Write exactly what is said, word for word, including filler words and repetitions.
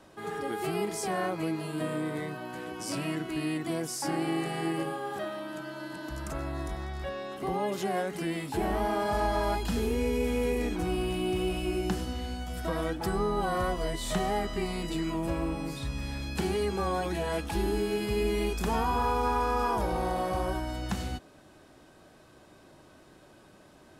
Довірся мені, зір піднеси. Боже, ти як вірний, впаду, але ще підіймусь. Ти моя кітва.